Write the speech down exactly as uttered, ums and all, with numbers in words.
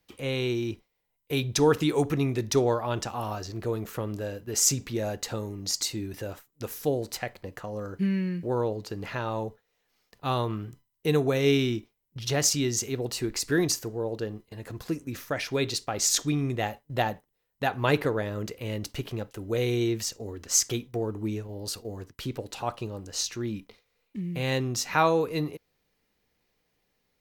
a a Dorothy opening the door onto Oz and going from the the sepia tones to the the full Technicolor mm. world, and how um in a way Jessie is able to experience the world in, in a completely fresh way just by swinging that that that mic around and picking up the waves or the skateboard wheels or the people talking on the street. Mm. And how in